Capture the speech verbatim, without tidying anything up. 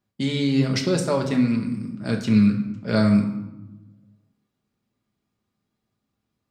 И что я стал этим, этим эм,